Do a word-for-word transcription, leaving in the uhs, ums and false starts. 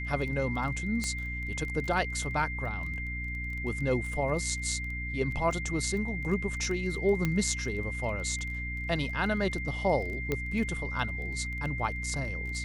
Having no mountains, he took the dikes for background. With no forests, he imparted to a single group of trees all the mystery of a forest, and he animated the whole with beautiful animals and white sails.